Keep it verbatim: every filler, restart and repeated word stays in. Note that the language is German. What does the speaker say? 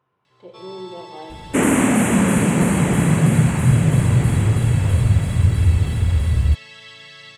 Der Innenbereich.